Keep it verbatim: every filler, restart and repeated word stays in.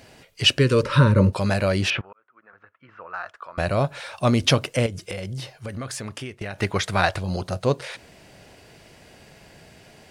És például ott három kamera is volt, úgynevezett izolált kamera, ami csak egy-egy, vagy maximum két játékost váltva mutatott.